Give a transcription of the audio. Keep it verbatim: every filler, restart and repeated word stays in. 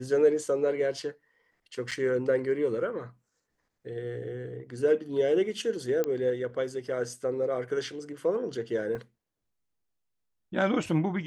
Vizyoner insanlar gerçi çok şeyi önden görüyorlar ama e, güzel bir dünyaya da geçiyoruz ya. Böyle yapay zeka asistanları arkadaşımız gibi falan olacak yani. Yani dostum bu bir